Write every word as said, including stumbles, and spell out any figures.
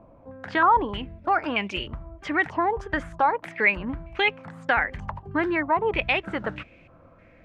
Johnny or Andy. To return to the start screen, click Start. When you're ready to exit the